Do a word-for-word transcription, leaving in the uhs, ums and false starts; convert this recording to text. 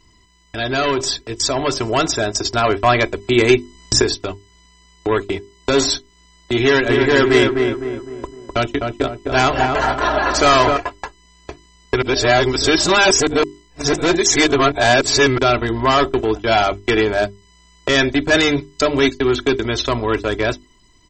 And I know it's it's almost in one sense, it's now we finally got the P A system working. Does you hear it? You hear me? Don't you? Don't you? Now? Now? So, this last, Sim done a remarkable job getting that. And depending, some weeks it was good to miss some words, I guess.